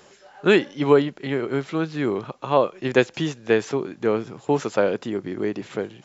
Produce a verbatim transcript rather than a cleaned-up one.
no it will it will influence you how if there's peace there's so the whole society will be way different